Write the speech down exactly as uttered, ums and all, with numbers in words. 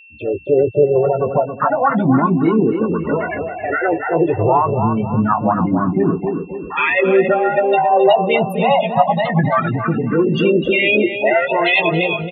Just, just, just, whatever. I don't want to be lumped in with someone else. And I don't think it's wrong with me to not want to be lumped in with you. I was on the love this day. A couple days ago, I was at the Blue Jean King. That's where I am with him.